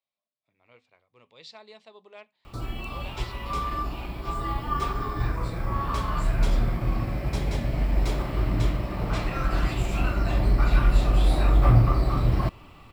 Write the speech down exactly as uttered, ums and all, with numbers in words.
Manuel Fraga. Bueno, pues esa Alianza Popular ahora